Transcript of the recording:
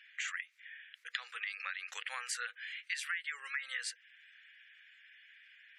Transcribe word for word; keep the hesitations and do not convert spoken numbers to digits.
Accompanying Malinko Tuanță is Radio Romania's